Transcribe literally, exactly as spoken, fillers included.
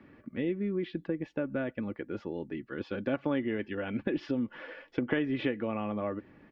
maybe we should take a step back and look at this a little deeper. So I definitely agree with you, Ren. There's some some crazy shit going on in the orbit.